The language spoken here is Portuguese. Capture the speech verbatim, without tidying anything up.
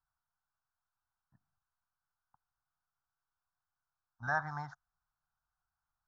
Levemente.